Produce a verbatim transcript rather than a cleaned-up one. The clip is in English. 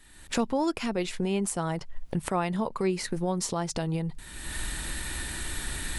Chop all the cabbage from the inside and fry in hot grease with one sliced onion.